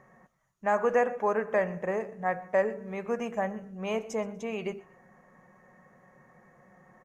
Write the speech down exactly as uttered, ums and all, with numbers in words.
நகுதற் பொருட்டன்று நட்டல் மிகுதிகண் மேற்சென்று இடித்தல்